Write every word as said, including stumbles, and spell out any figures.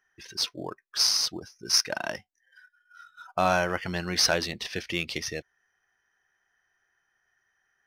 if this works with this guy. Uh, I recommend resizing it to fifty in case you have